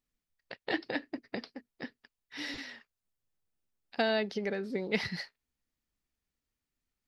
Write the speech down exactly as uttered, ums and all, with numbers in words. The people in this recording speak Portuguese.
Ai, que gracinha.